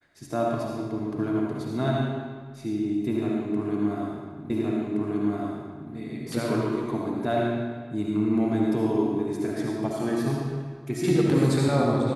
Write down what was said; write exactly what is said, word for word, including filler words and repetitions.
si estaba pasando por un problema personal, si tiene algún problema, tiene algún problema eh, psicológico, mental, y en un momento de distracción pasó eso. Que sí, sí, lo que mencionábamos, ¿no?